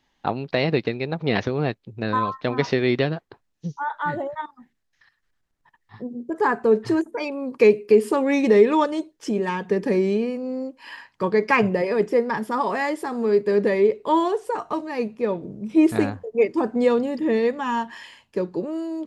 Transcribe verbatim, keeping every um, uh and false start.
Ổng té từ trên cái nóc nhà xuống là, là một trong cái À, series đó đó. à, à thế à? Tức là tớ chưa xem cái cái series đấy luôn ý, chỉ là tớ thấy có cái cảnh đấy ở trên mạng xã hội ấy, xong rồi tớ thấy ô sao ông này kiểu hy sinh À, về nghệ thuật nhiều như thế mà kiểu cũng